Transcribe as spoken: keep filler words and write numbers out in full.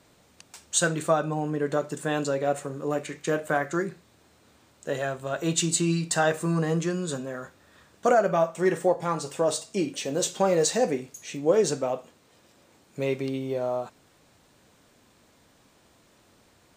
seventy-five millimeter ducted fans I got from Electric Jet Factory. They have uh, H E T Typhoon engines, and they're put out about three to four pounds of thrust each. And this plane is heavy. She weighs about maybe uh,